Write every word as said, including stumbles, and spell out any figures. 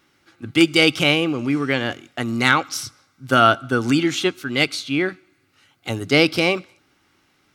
The big day came when we were going to announce the, the leadership for next year, and the day came,